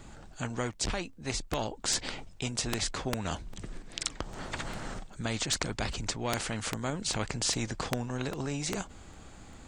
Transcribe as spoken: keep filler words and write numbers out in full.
and rotate this box into this corner. I may just go back into wireframe for a moment so I can see the corner a little easier.